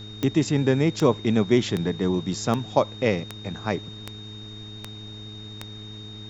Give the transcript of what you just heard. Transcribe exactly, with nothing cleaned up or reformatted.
It is in the nature of innovation that there will be some hot air and hype.